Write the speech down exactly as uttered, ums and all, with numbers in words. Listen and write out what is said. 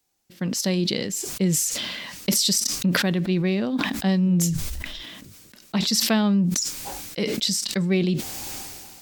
different stages is it's just incredibly real. And I just found it just a really